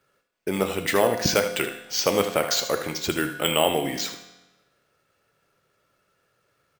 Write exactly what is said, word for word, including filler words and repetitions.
In the hadronic sector, some effects are considered anomalies.